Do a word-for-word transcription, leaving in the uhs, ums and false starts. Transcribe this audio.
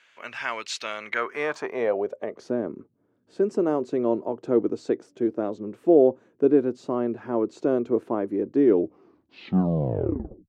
and Howard Stern go ear to ear with X M. Since announcing on October the sixth, two thousand four, that it had signed Howard Stern to a five-year deal.